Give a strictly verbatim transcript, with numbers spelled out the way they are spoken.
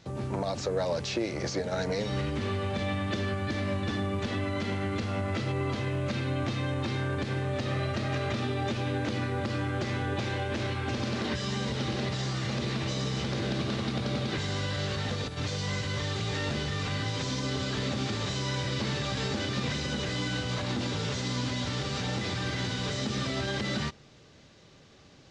mozzarella cheese, you know what I mean?